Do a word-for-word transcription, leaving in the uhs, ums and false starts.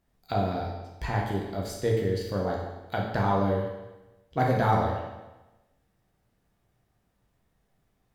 a packet of stickers for like a dollar, like a dollar.